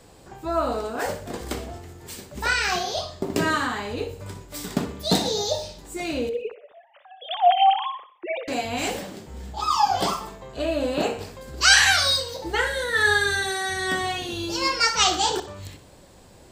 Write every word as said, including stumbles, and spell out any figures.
four, five, five, six, six, ten, eight, nine, nine.